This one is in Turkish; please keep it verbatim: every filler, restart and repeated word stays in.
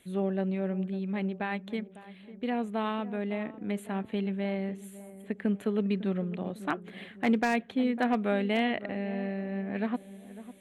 zorlanıyorum diyeyim. Hani belki biraz daha böyle mesafeli ve sıkıntılı bir durumda olsam, hani belki daha böyle e, rahat